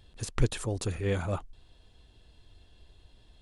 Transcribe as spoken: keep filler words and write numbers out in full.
It's pitiful to hear her.